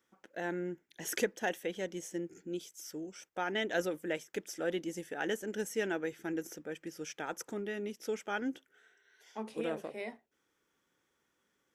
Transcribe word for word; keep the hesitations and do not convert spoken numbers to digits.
Ähm, es gibt halt Fächer, die sind nicht so spannend. Also vielleicht gibt es Leute, die sich für alles interessieren, aber ich fand jetzt zum Beispiel so Staatskunde nicht so spannend. Okay, Oder Ver- okay.